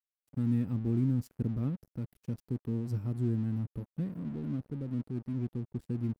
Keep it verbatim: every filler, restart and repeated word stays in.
stane a bolí nás chrbát, tak často to zhadzujeme na to. Hej, a bolí ma chrbát len to je tým, že toľko sedím.